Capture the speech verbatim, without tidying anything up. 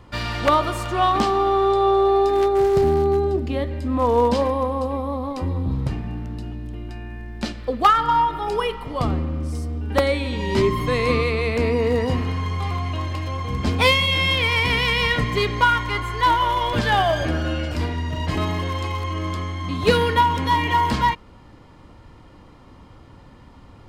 Well, the strong get more, while all the weak ones, they fail. Empty pockets, no, no. You know they don't make